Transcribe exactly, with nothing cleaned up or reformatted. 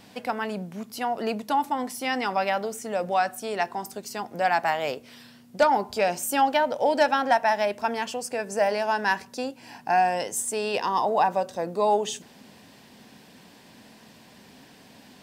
comment les boutons, les boutons fonctionnent et on va regarder aussi le boîtier et la construction de l'appareil. Donc, si on regarde au-devant de l'appareil, première chose que vous allez remarquer, euh, c'est en haut à votre gauche.